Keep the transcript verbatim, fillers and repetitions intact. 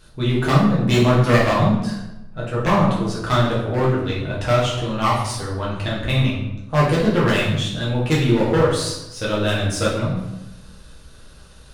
Will you come and be my drabant? A drabant was a kind of orderly attached to an officer when campaigning. I'll get it arranged, and we'll give you a horse, said Olenin suddenly.